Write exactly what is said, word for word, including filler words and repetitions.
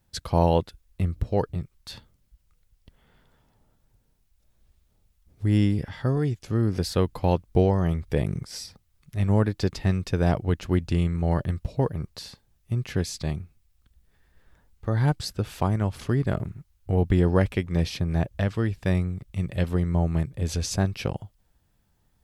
It's called Important. We hurry through the so-called boring things in order to tend to that which we deem more important, interesting. Perhaps the final freedom will be a recognition that everything in every moment is essential.